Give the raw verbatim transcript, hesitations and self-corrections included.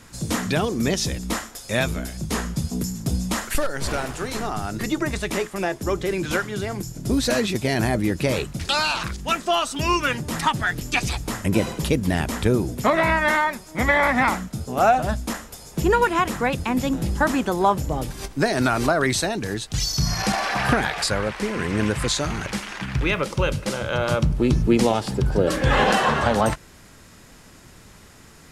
Don't miss it, ever. First on Dream On. Could you bring us a cake from that rotating dessert museum? Who says you can't have your cake? Ah! One false move and Tupper gets it. And get kidnapped, too. Hold on, man. Give me a shot. What? Huh? You know what had a great ending? Herbie the Love Bug. Then on Larry Sanders, cracks are appearing in the facade. We have a clip. Can I, uh... We, we lost the clip. I like